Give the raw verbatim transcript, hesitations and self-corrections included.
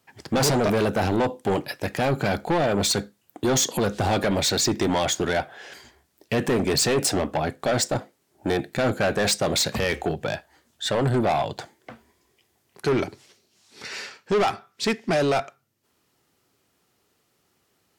Mä sanon Mutta... vielä tähän loppuun, että käykää koeamassa, jos olette hakemassa City-maasturia, etenkin seitsemän paikkaista, niin käykää testaamassa E Q B. Se on hyvä auto. Kyllä. Hyvä. Sitten meillä